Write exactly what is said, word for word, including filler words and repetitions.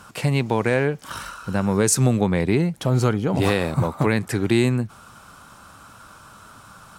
케니 버렐, 그다음에 웨스 몽고메리 전설이죠. 뭐. 예, 뭐 그랜트 그린.